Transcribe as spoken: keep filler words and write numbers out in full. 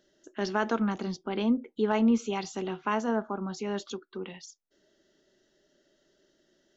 es va tornar transparent i va iniciar-se la fase de formació d'estructures.